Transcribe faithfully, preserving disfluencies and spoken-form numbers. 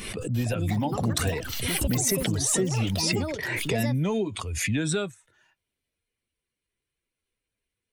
des arguments contraires. Mais c'est au seizième siècle qu'un autre philosophe